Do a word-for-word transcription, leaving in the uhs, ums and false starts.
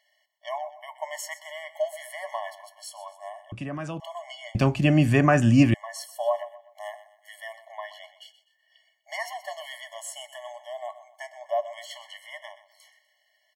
eu, eu comecei a querer conviver mais com as pessoas, né? Eu queria mais autonomia. Então eu queria me ver mais livre. Mais fora, né? Vivendo com mais gente. Mesmo tendo vivido assim, tendo mudado, tendo mudado o meu estilo de vida,